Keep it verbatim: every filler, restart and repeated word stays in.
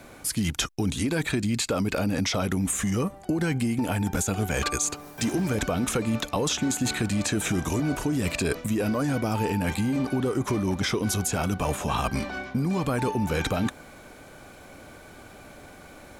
es gibt und jeder Kredit damit eine Entscheidung für oder gegen eine bessere Welt ist. Die Umweltbank vergibt ausschließlich Kredite für grüne Projekte wie erneuerbare Energien oder ökologische und soziale Bauvorhaben. Nur bei der Umweltbank